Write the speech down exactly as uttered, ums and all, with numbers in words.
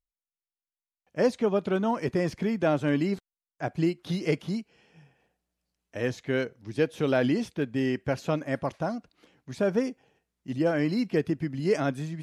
Est-ce que votre nom est inscrit dans un livre appelé « Qui est qui » ? Est-ce que vous êtes sur la liste des personnes importantes? Vous savez, il y a un livre qui a été publié en dix-huit